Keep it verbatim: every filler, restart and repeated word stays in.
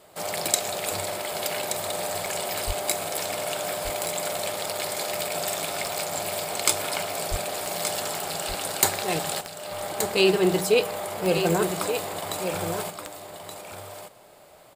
Okay, இது வந்துருச்சு. எடுக்கலாம் வந்துருச்சு எடுக்கலாம்